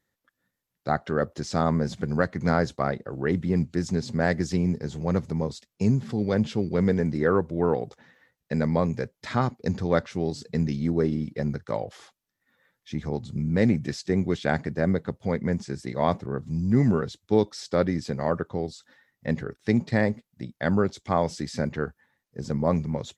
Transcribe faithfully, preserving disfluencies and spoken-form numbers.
Doctor Ebtissam has been recognized by Arabian Business Magazine as one of the most influential women in the Arab world and among the top intellectuals in the U A E and the Gulf. She holds many distinguished academic appointments as the author of numerous books, studies, and articles, and her think tank, the Emirates Policy Center, is among the most